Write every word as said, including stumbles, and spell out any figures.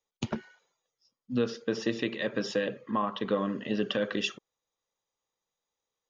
The specific epithet "martagon" is a Turkish word.